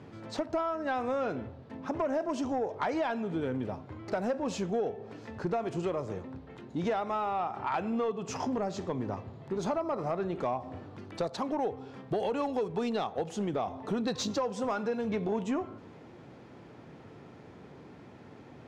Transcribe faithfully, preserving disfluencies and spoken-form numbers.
설탕량은 한번 해보시고 아예 안 넣어도 됩니다. 일단 해보시고 그 다음에 조절하세요. 이게 아마 안 넣어도 충분하실 겁니다. 근데 사람마다 다르니까. 자, 참고로 뭐 어려운 거 뭐 있냐? 없습니다. 그런데 진짜 없으면 안 되는 게 뭐죠?